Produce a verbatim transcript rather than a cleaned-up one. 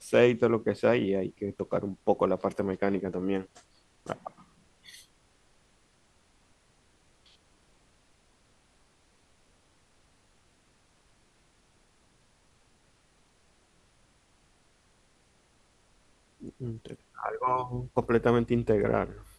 aceite, lo que sea, y hay que tocar un poco la parte mecánica también. Inte- Algo completamente integral.